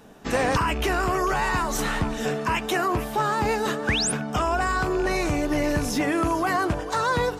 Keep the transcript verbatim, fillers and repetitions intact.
I can rest, I can fire. All I need is you and I.